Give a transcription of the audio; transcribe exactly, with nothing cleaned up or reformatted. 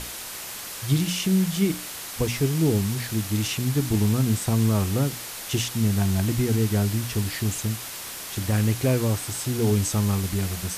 Girişimci başarılı olmuş ve girişimde bulunan insanlarla çeşitli nedenlerle bir araya geldiğin çalışıyorsun. İşte dernekler vasıtasıyla o insanlarla bir aradasın.